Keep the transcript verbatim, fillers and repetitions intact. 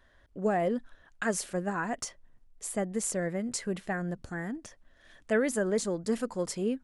"Well, as for that," said the servant who had found the plant, "there is a little difficulty.